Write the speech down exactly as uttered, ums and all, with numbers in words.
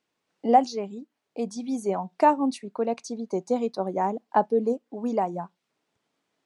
L'Algérie est divisée en quarante-huit collectivités territoriales appelées wilaya.